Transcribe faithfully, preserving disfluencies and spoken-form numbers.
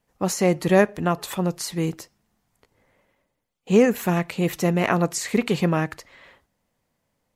was hij druipnat van het zweet. Heel vaak heeft hij mij aan het schrikken gemaakt,